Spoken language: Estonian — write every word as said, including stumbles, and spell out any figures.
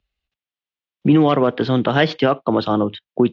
Minu arvates on ta hästi hakkama saanud, kuid